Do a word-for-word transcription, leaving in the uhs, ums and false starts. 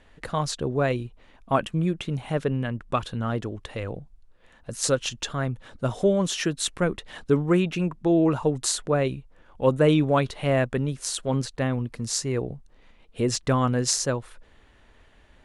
cast away, art mute in heaven and but an idle tale. At such a time the horns should sprout, the raging bull hold sway, or they white hair beneath swan's down conceal, his Dana's self,